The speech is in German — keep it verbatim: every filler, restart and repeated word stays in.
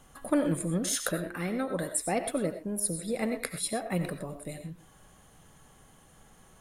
Auf Kundenwunsch können eine oder zwei Toiletten sowie eine Küche eingebaut werden.